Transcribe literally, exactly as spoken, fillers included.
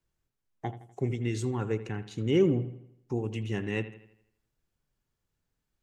en combinaison avec un kiné ou pour du bien-être?